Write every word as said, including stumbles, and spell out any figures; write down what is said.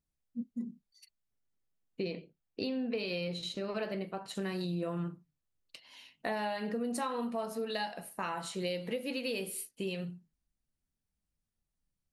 Sì, invece ora te ne faccio una io. Eh, incominciamo un po' sul facile. Preferiresti